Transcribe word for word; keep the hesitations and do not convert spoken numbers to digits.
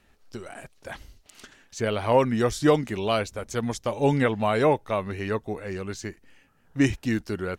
että siellähän on jos jonkinlaista, että semmoista ongelmaa ei olekaan, mihin joku ei olisi vihkiytynyt,